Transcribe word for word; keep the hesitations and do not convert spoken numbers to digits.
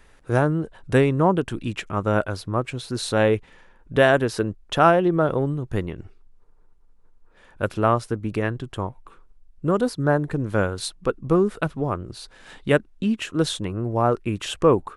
Then they nodded to each other as much as to say, "That is entirely my own opinion." At last they began to talk, not as men converse, but both at once, yet each listening while each spoke.